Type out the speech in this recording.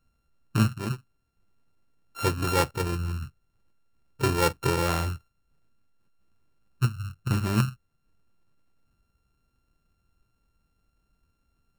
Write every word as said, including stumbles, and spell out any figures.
Mm-hmm. Keberatan kebetulan. Mm-hmm.